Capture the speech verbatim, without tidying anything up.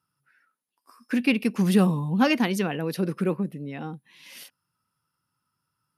그 그렇게 이렇게 구부정하게 다니지 말라고 저도 그러거든요.